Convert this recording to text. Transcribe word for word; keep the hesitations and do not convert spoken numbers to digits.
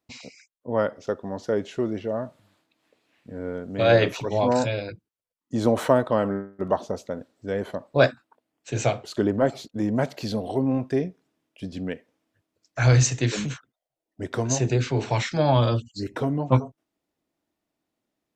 Ouais, ça commençait à être chaud déjà. Euh, mais Ouais, euh, et puis bon, franchement, après, ils ont faim quand même, le Barça cette année. Ils avaient faim. ouais, c'est ça. Parce que les matchs, les matchs qu'ils ont remontés, tu dis, mais, Ah ouais, c'était fou. mais comment? C'était fou. Franchement, euh, Mais comment?